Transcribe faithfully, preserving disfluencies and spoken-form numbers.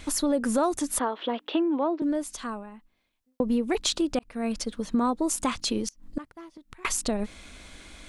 house will exalt itself like King Waldemar's tower. It will be richly decorated with marble statues, like that at Prasto.